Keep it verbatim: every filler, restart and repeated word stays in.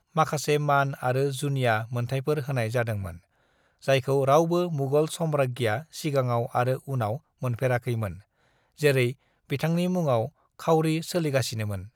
माखासे मान आरो जुनिया मोनथायफोर होनाय जादोंमोन, जायखौ रावबो मुगल सम्राज्ञीआ सिगाङाव आरो उनाव मोनफेराखैमोन, जेरै बिथांनि मुङाव खाउरि सोलिगासिनोमोन।